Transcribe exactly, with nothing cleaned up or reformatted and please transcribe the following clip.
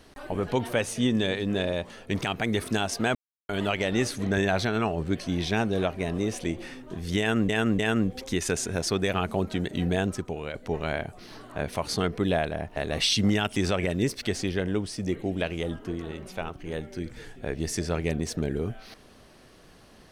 On ne veut pas que vous fassiez une, une, une campagne de financement. Un organisme vous donne de l'argent. Non, non, on veut que les gens de l'organisme les, viennent, viennent, viennent, puis que ça, ça soit des rencontres humaines pour, pour euh, forcer un peu la, la, la chimie entre les organismes, puis que ces jeunes-là aussi découvrent la réalité, les différentes réalités euh, via ces organismes-là.